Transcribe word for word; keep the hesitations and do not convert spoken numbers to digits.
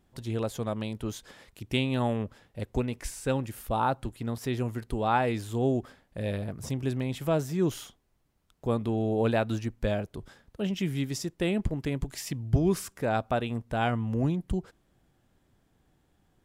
de relacionamentos que tenham é, conexão de fato, que não sejam virtuais ou é, simplesmente vazios quando olhados de perto. Então a gente vive esse tempo, um tempo que se busca aparentar muito,